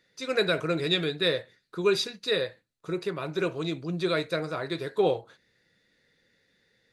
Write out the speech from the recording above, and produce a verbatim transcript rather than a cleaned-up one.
찍어낸다는 그런 개념인데 그걸 실제 그렇게 만들어 보니 문제가 있다는 것을 알게 됐고